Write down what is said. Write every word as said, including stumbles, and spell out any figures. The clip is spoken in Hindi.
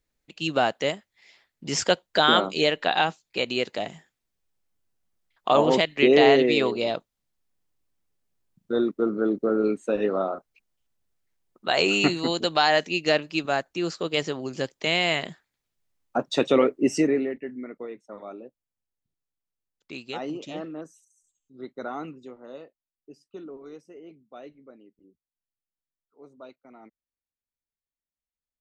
की बात है जिसका काम हाँ। एयरक्राफ्ट कैरियर का है, और वो शायद ओके। रिटायर भी हो गया अब। बिल्कुल बिल्कुल सही बात। भाई वो तो भारत की गर्व की बात थी, उसको कैसे भूल सकते हैं। अच्छा चलो, इसी रिलेटेड मेरे को एक सवाल है। ठीक है, पूछिए। आईएनएस विक्रांत जो है, इसके लोहे से एक बाइक बनी थी, उस बाइक का नाम।